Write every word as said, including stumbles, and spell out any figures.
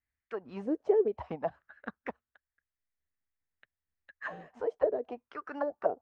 と譲っちゃうみたいな。そしたら結局なんか、